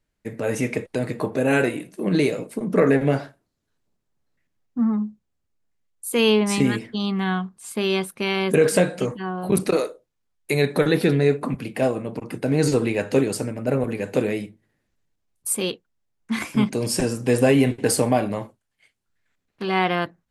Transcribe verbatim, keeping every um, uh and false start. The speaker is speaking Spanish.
eh, para decir que tengo que cooperar y fue un lío, fue un problema. Ujú. Sí, me Sí, imagino. Sí, es que es pero exacto, complicado. justo en el colegio es medio complicado, ¿no? Porque también es obligatorio, o sea, me mandaron obligatorio ahí. Sí, Entonces, desde ahí empezó mal, ¿no? claro.